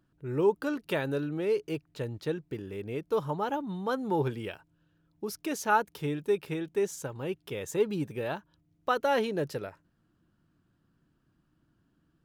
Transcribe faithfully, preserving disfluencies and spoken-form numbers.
Local kennel में एक चंचल पिल्ले ने तो हमारा मन मोह लिया। उसके साथ खेलते खेलते समय कैसे बीत गया, पता ही न चला।